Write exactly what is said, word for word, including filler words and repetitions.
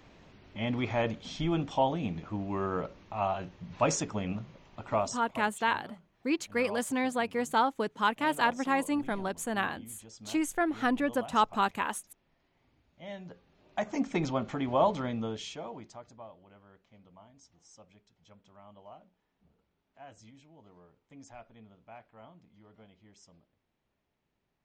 And we had Hugh and Pauline, who were uh, bicycling across... Podcast ad. Reach great listeners like yourself with podcast advertising from Libsyn Ads. Choose from hundreds of top podcasts. And I think things went pretty well during the show. We talked about whatever came to mind, so the subject jumped around a lot. As usual, there were things happening in the background. You are going to hear some